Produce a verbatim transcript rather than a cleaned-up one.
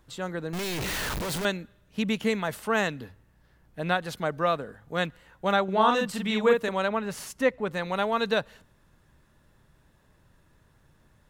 younger than me, was when he became my friend and not just my brother. When, when I wanted to be with him, when I wanted to stick with him, when I wanted to